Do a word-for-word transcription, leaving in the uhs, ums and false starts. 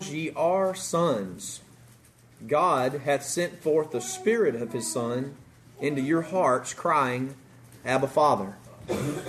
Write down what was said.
ye are sons. God hath sent forth the Spirit of His Son into your hearts, crying, Abba, Father.